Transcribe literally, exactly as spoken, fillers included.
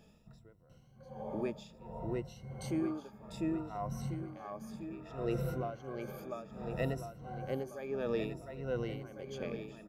which which to to house to house occasionally flood, flood, and is and is regularly regularly climate change.